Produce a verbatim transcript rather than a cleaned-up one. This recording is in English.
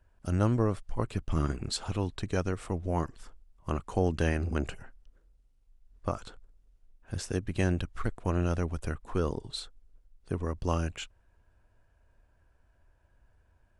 A number of porcupines huddled together for warmth on a cold day in winter. But, as they began to prick one another with their quills, they were obliged